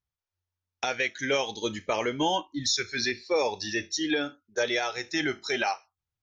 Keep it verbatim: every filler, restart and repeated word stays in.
Avec l'ordre du Parlement, il se faisait fort, disait-il, d'aller arrêter le prélat.